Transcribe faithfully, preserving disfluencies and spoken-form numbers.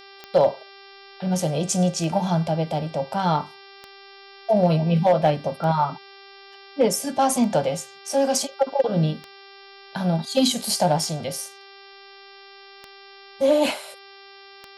ちょっと、ありますよね、いちにちご飯食べたりとか、本を読み放題とか、で、数パーセントです。それがシンガポールに、あの、進出したらしいんです。で